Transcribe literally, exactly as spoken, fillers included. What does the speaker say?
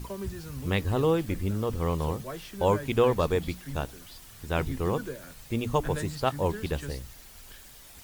মেঘালয় বিভিন্ন ধৰণৰ অৰ্কিডৰ বাবে বিখ্যাত, যাৰ ভিতৰত তিনিশ পঁচিশটা অৰ্কিড আছে।